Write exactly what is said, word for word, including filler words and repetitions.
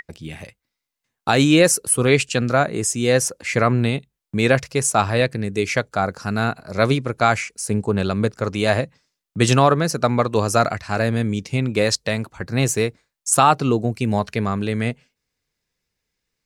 کیا ہے۔ آئی A S Suresh Chandra, a C S شرم نے میرٹھ کے سہایک ندیشک کارخانہ روی پرکاش سنگھ کو نلمبت کر دیا ہے۔ بجنور میں ستمبر دو ہزار اٹھارہ میں میتھین گیس ٹینک پھٹنے سے سات لوگوں کی موت کے معاملے میں